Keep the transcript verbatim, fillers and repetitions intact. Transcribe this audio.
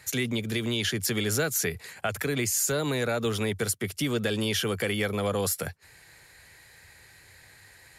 наследник древнейшей цивилизации, открылись самые радужные перспективы дальнейшего карьерного роста.